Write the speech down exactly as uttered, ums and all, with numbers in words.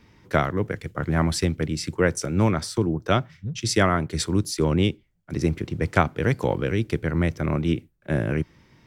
Carlo, perché parliamo sempre di sicurezza non assoluta, mm. ci siano anche soluzioni, ad esempio di backup e recovery, che permettano di eh,